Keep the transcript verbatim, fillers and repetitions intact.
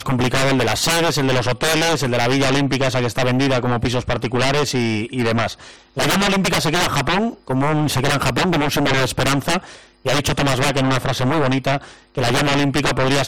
complicado el de las sedes, el de los hoteles, el de la Villa Olímpica, esa que está vendida como pisos particulares y, y demás. La Llama Olímpica se queda en Japón, como un, se queda en Japón como un símbolo de esperanza, y ha dicho Thomas Bach en una frase muy bonita que la Llama Olímpica podría